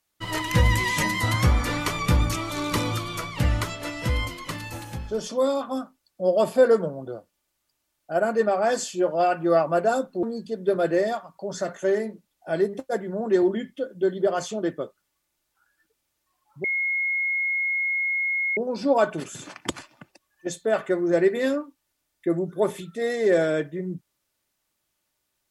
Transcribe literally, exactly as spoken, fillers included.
Ce soir, on refait le monde. Alain Desmarais sur Radio Armada pour une équipe hebdomadaire consacrée à l'état du monde et aux luttes de libération des peuples. Bonjour à tous. J'espère que vous allez bien, que vous profitez d'une